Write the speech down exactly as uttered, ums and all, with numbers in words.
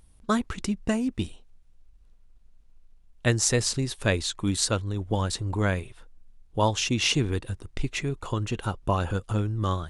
My pretty baby." And Cecily's face grew suddenly white and grave, while she shivered at the picture conjured up by her own mind.